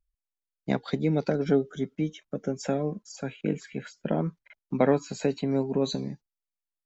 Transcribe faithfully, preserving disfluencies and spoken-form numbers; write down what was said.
Необходимо также укрепить потенциал сахельских стран бороться с этими угрозами.